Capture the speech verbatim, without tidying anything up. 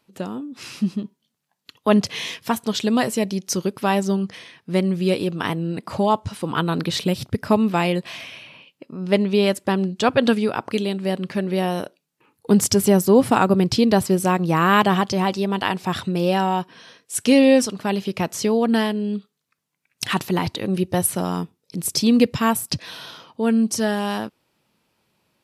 Da. Und fast noch schlimmer ist ja die Zurückweisung, wenn wir eben einen Korb vom anderen Geschlecht bekommen, weil wenn wir jetzt beim Jobinterview abgelehnt werden, können wir uns das ja so verargumentieren, dass wir sagen, ja, da hatte halt jemand einfach mehr Skills und Qualifikationen, hat vielleicht irgendwie besser ins Team gepasst und äh,